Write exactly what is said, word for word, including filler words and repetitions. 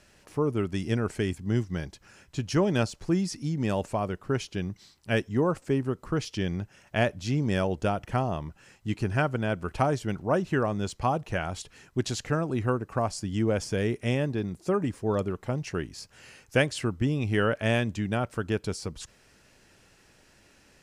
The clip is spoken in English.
further the interfaith movement. To join us, please email Father Christian at yourfavoritechristian at gmail dot com. You can have an advertisement right here on this podcast, which is currently heard across the U S A and in thirty-four other countries. Thanks for being here, and do not forget to subscribe.